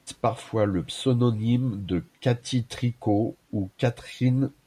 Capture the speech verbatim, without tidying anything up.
parfois le pseudonyme de Cathy Tricot ou Catherine